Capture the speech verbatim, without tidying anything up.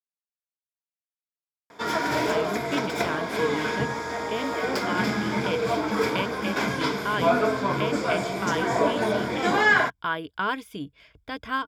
I R C तथा